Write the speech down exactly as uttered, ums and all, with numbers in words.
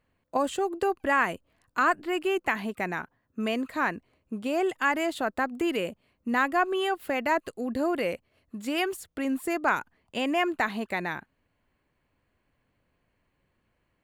ᱚᱥᱳᱠ ᱫᱚ ᱯᱨᱟᱭ ᱟᱫ ᱨᱮᱜᱮᱭ ᱛᱟᱦᱮᱸᱠᱟᱱᱟ, ᱢᱮᱱᱠᱷᱟᱱ ᱜᱮᱞ ᱟᱨᱮ ᱥᱚᱛᱟᱵᱫᱤ ᱨᱮ ᱱᱟᱜᱟᱢᱤᱭᱟᱹ ᱯᱷᱮᱰᱟᱛ ᱩᱰᱷᱟᱹᱣ ᱨᱮ ᱡᱮᱢᱥ ᱯᱨᱤᱱᱥᱮᱯ ᱟᱜ ᱮᱱᱮᱢ ᱛᱟᱦᱮᱸᱠᱟᱱᱟ ᱾